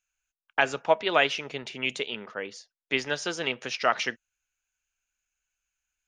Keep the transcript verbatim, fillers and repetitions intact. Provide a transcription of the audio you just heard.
As the population continued to increase, businesses and infrastructure